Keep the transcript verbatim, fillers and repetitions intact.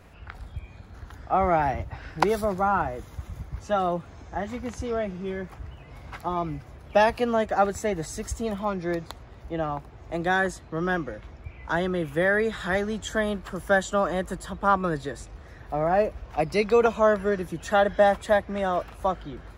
All right, we have arrived. So as you can see right here, um, back in like, I would say the sixteen hundreds, you know, and guys, remember, I am a very highly trained professional anthropologist. All right, I did go to Harvard. If you try to backtrack me out, fuck you.